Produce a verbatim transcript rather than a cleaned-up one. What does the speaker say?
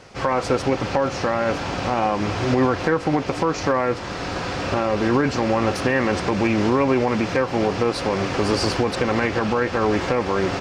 process with the parts drive. Um, we were careful with the first drive, uh, the original one that's damaged, but we really want to be careful with this one because this is what's going to make or break our recovery.